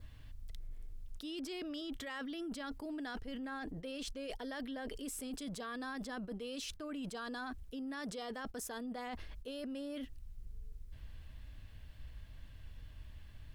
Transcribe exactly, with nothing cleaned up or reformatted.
की जे मीं ट्रैवलिंग जां घूमना फिरना देश दे अलग अलग हिस्सें च जाना जां बदेश धोड़ी जाना इन्ना जैदा पसंद ऐ एह् मेर